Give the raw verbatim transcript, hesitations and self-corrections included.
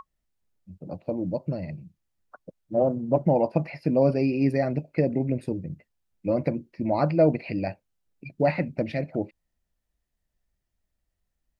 في الاطفال والبطنه يعني. هو البطنه والاطفال تحس اللي هو زي ايه، زي عندكم كده بروبلم سولفنج. لو انت بت- معادله وبتحلها، واحد انت مش عارف هو